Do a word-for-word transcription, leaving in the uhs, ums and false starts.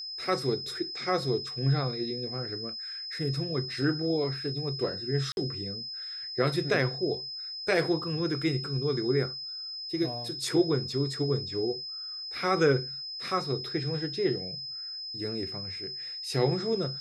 他所推他所崇尚的一个营销方式是什么？是你通过直播，是通过短视频竖屏，然后去带嗯，货，带货更多就给你更多流量。这个就哦，球滚球，球滚球，他的他所推崇的是这种盈利方式。小红书呢，